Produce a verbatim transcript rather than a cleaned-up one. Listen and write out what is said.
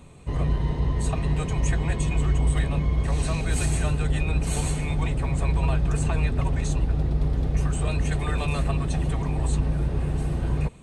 삼 인조 중 최근의 진술 조서에는 경상도에서 일한 적이 있는 주범 인군이 경상도 말투를 사용했다고 돼 있습니다. 출소한 최군을 만나 단도직입적으로 물었습니다.